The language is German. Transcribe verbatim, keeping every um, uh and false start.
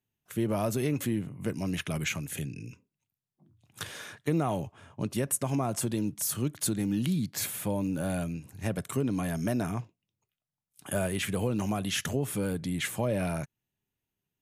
Queber, also irgendwie wird man mich, glaube ich, schon finden. Genau. Und jetzt nochmal zu dem, zurück zu dem Lied von ähm, Herbert Grönemeyer, Männer. Äh, ich wiederhole nochmal die Strophe, die ich vorher